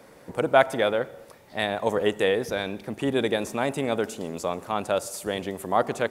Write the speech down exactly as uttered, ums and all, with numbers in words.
put it back together and, over eight days and competed against nineteen other teams on contests ranging from architecture